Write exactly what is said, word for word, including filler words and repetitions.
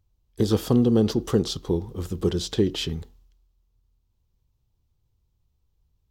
is a fundamental principle of the Buddha's teaching.